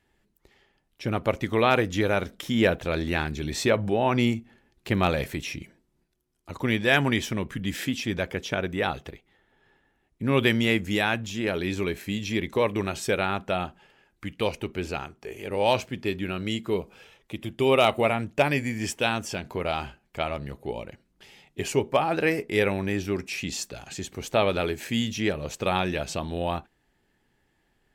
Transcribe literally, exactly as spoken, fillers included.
C'è una particolare gerarchia tra gli angeli, sia buoni che malefici. Alcuni demoni sono più difficili da cacciare di altri. In uno dei miei viaggi alle isole Figi ricordo una serata piuttosto pesante. Ero ospite di un amico che tuttora a quaranta anni di distanza è ancora caro al mio cuore. E suo padre era un esorcista, si spostava dalle Figi all'Australia, a Samoa.